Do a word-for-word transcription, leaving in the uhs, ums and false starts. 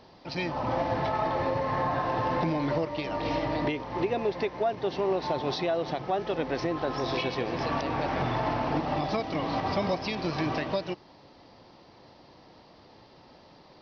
Sí, como mejor quiera. Bien, dígame usted cuántos son los asociados, a cuántos representan su asociación. Nosotros somos ciento sesenta y cuatro.